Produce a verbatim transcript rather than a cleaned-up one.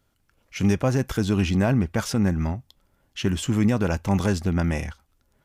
Je ne vais pas être très original, mais personnellement, j'ai le souvenir de la tendresse de ma mère.